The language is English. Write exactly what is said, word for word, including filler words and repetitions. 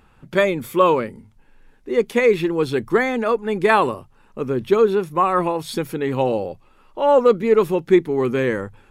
champagne flowing. The occasion was a grand opening gala of the Joseph Meyerhoff Symphony Hall. All the beautiful people were there,